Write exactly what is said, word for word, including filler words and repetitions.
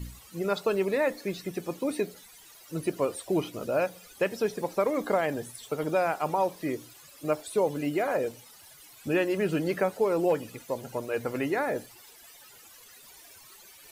ни на что не влияет, физически, типа, тусит, ну, типа, скучно, да? Ты описываешь, типа, вторую крайность, что когда Амалфи на все влияет, но я не вижу никакой логики в том, как он на это влияет,